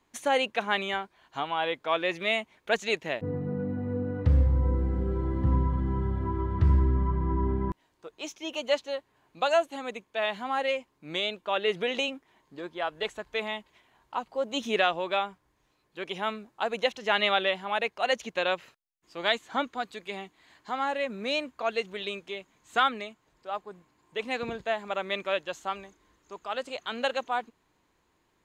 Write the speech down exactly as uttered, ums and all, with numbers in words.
सारी कहानियाँ हमारे कॉलेज में प्रचलित है। तो इस ट्री के जस्ट बगल से हमें दिखता है हमारे मेन कॉलेज बिल्डिंग, जो कि आप देख सकते हैं, आपको दिख ही रहा होगा, जो कि हम अभी जस्ट जाने वाले हैं हमारे कॉलेज की तरफ। सो गाइस, हम पहुंच चुके हैं हमारे मेन कॉलेज बिल्डिंग के सामने। तो आपको देखने को मिलता है हमारा मेन कॉलेज जस्ट सामने। तो कॉलेज के अंदर का पार्ट